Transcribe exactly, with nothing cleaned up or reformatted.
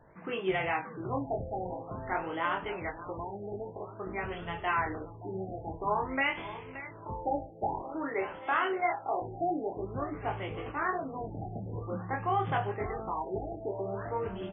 Quindi ragazzi, non facciamo cavolate, mi raccomando, non trasformiamo il Natale in una catacombe. Sulle spalle ho quello che non sapete fare, non fate questa cosa, potete farlo anche con un po' di